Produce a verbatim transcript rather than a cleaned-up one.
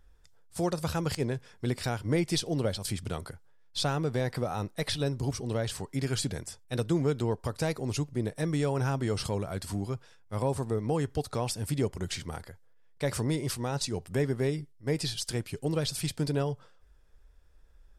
Voordat we gaan beginnen wil ik graag Metis Onderwijsadvies bedanken. Samen werken we aan excellent beroepsonderwijs voor iedere student. En dat doen we door praktijkonderzoek binnen mbo- en hbo-scholen uit te voeren, waarover we mooie podcast- en videoproducties maken. Kijk voor meer informatie op w w w punt metis onderwijsadvies punt n l